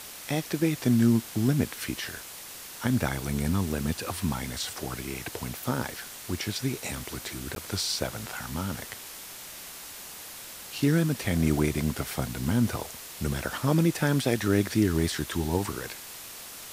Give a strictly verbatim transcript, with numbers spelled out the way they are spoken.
Activate the new limit feature. I'm dialing in a limit of minus forty-eight point five, which is the amplitude of the seventh harmonic. Here I'm attenuating the fundamental, no matter how many times I drag the eraser tool over it.